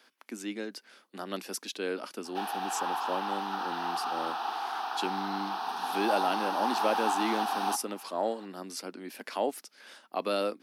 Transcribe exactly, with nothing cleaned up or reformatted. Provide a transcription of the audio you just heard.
gesegelt und haben dann festgestellt, ach, der Sohn vermisst seine Freundin und äh, Jim will alleine dann auch nicht weiter segeln, vermisst seine Frau und haben es halt irgendwie verkauft. Aber